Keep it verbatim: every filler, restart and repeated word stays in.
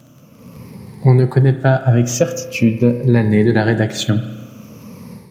On ne connaît pas avec certitude l'année de la rédaction.